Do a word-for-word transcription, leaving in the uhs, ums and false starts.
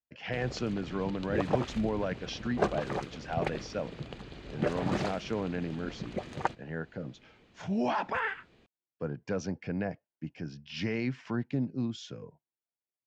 handsome as Roman, right? He looks more like a street fighter, which is how they sell it. And Roman's not showing any mercy. And here it comes. But it doesn't connect because Jey freaking Uso